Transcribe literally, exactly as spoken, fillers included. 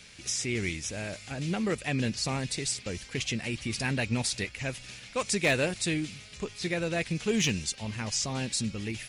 series. Uh, a number of eminent scientists, both Christian, atheist and agnostic, have got together to put together their conclusions on how science and belief